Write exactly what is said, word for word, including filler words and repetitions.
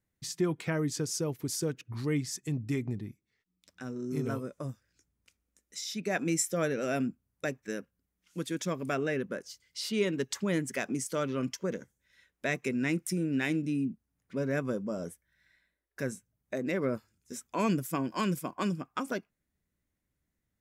She still carries herself with such grace and dignity. I love you know? it. Oh, she got me started, um, like the, what you'll talk about later, but she and the twins got me started on Twitter back in nineteen ninety, whatever it was. Cause, and they were just on the phone, on the phone, on the phone. I was like,